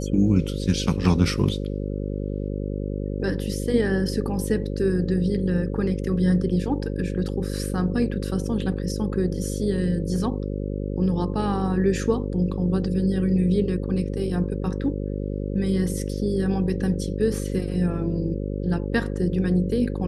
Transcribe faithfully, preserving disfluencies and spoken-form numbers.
où et tout ce genre de choses. Bah, tu sais, euh, ce concept de ville connectée ou bien intelligente, je le trouve sympa et de toute façon, j'ai l'impression que d'ici euh, dix ans, on n'aura pas le choix, donc on va devenir une ville connectée un peu partout. Mais euh, ce qui m'embête un petit peu, c'est euh, la perte d'humanité qu'on